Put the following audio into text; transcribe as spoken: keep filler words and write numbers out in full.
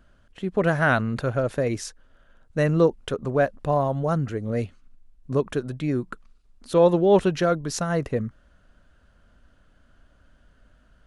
She put a hand to her face, then looked at the wet palm wonderingly, looked at the Duke, saw the water jug beside him.